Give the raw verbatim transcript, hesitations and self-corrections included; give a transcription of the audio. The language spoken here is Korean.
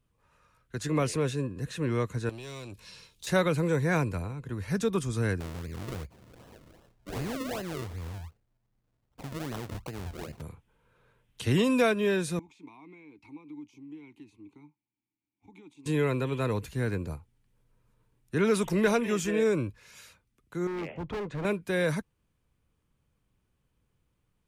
지금 말씀하신 핵심을 요약하자면 최악을 상정해야 한다. 그리고 해저도 조사해야 된다는 건데 개인 단위에서 부분을 많이 바꿔야 됩니다. 개인 단위에서 혹시 마음에 담아두고 준비할 게 있습니까? 혹여 지진이 일어난다면 나는 어떻게 해야 된다. 예를 들어서 국내 한 네, 교수는 네. 그 네. 보통 재난 때 학